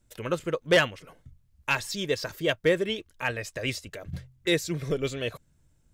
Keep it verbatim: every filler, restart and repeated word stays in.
Tomaros, pero veámoslo. Así desafía Pedri a la estadística. Es uno de los mejores.